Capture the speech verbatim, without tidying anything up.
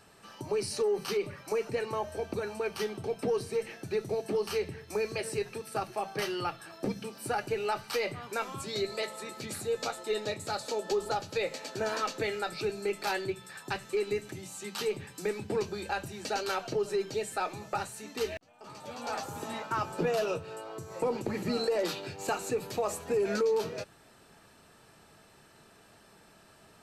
Moi sauvé, moi tellement comprendre, moi vim composer, décomposer, moi merci toute sa fapelle là, pour tout ça qu'elle a fait. N'a dit merci tu sais parce que nèg ça son gros affaire. N'a peine n'a jeune mécanique avec électricité, même pour le artisanat poser gain ça m'pas citer. Appel, comme privilège, ça c'est force de l'eau.